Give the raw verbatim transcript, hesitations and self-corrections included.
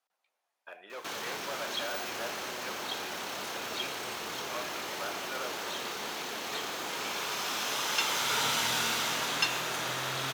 En lloc seu va deixar diversos llocs, entre els nostres mans d'Aragó.